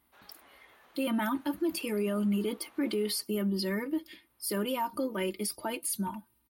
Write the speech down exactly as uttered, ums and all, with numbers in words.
The amount of material needed to produce the observed zodiacal light is quite small.